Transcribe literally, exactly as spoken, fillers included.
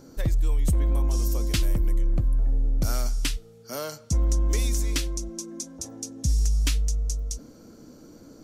Tastes good when you speak my motherfucking name, nigga. Uh, huh? Meezy.